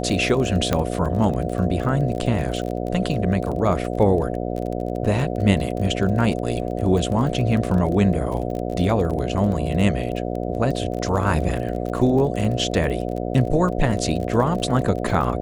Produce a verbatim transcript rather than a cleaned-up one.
He shows himself for a moment from behind the cask, thinking to make a rush forward. That minute, Mister Knightley, who was watching him from a window, the other was only an image, lets drive at him, cool and steady, and poor Patsy drops like a cock